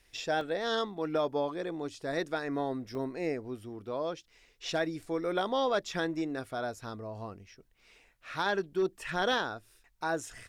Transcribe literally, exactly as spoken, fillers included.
شرعه هم ملا باقر مجتهد و امام جمعه حضور داشت، شریف العلماء و چندین نفر از همراهانشون. هر دو طرف از